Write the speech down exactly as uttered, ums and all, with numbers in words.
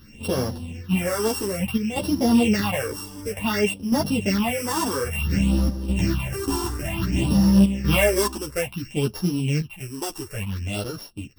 Kid, you're listening to Multifamily Matters, because multifamily matters. You're welcome and thank you for tuning in to Multifamily Matters, the